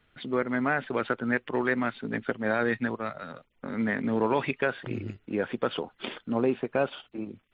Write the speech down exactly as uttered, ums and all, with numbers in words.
duerme más, vas a tener problemas de enfermedades neuro, ne, neurológicas y, uh-huh. y así pasó. No le hice caso y